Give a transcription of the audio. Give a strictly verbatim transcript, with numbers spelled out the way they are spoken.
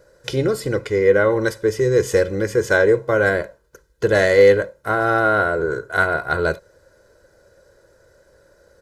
Kino, sino que era una especie de ser necesario para traer al- a, a la